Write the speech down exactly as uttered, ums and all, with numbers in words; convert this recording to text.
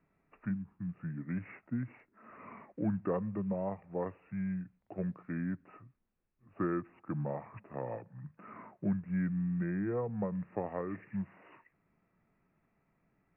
finden Sie richtig und dann danach, was Sie konkret selbst gemacht haben. Und je näher man Verhaltens